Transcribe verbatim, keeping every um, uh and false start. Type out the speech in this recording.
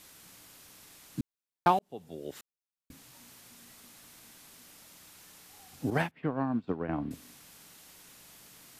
palpable. Wrap your arms around me.